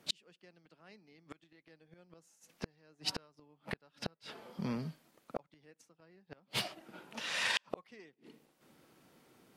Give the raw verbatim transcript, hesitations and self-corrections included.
die ich euch gerne mit reinnehmen. Würdet ihr gerne hören, was der Herr sich da so gedacht hat? Mhm. Auch die Hetzreihe, ja. Okay.